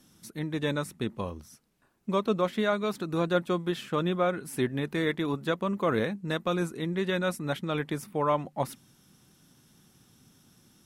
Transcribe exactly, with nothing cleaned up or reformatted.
Indigenous people's. গত দশই August দু হাজার চব্বিশ শনিবার সিডনিতে এটি উদযাপন করে নেপালিজ ইন্ডিজেনাস ন্যাশনালিটিস ফোরাম।